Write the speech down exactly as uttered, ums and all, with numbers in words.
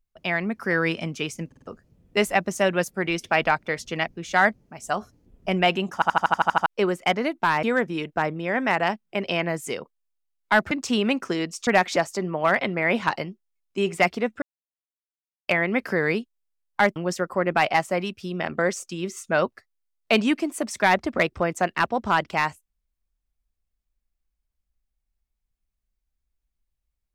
Aaron McCreary, and Jason Pogue. This episode was produced by Doctors Jeanette Bouchard, myself, and Megan Cl- It was edited by, peer-reviewed by Mira Mehta and Anna Zhu. Our team includes production Justin Moore and Mary Hutton. The executive producer, Aaron McCreary. Our was recorded by S I D P member Steve Smoke. And you can subscribe to Breakpoints on Apple Podcasts,